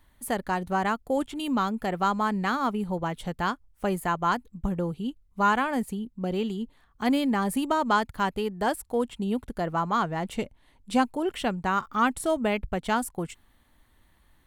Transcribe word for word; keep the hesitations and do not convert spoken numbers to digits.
સરકાર દ્વારા કોચની માંગ કરવામાં ના આવી હોવા છતાં ફૈઝાબાદ, ભડોહી, વારાણસી, બરેલી અને નાઝીબાબાદ ખાતે દસ કોચ નિયુક્ત કરવામાં આવ્યા છે, જ્યાં કુલ ક્ષમતા આઠસો બેડ પચાસ કોચ